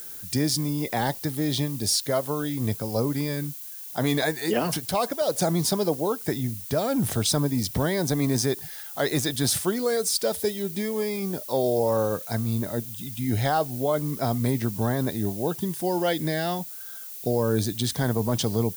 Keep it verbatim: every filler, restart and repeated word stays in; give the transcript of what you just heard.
Disney, Activision, Discovery, Nickelodeon. I mean, yeah. it, talk about, I mean, some of the work that you've done for some of these brands. I mean, is it, is it just freelance stuff that you're doing? Or, I mean, are, do you have one uh, major brand that you're working for right now? Or is it just kind of a bunch of little